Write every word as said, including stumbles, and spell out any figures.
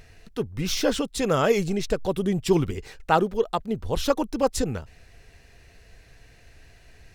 তো বিশ্বাস হচ্ছে না এই জিনিসটা কতদিন চলবে, তার উপর আপনি ভরসা করতে পারছেন না।